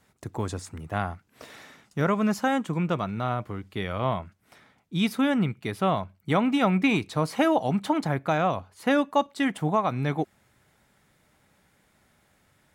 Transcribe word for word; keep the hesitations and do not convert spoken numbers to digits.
듣고 오셨습니다. 여러분의 사연 조금 더 만나볼게요. 이소연님께서 영디 영디 저 새우 엄청 잘 까요. 새우 껍질 조각 안 내고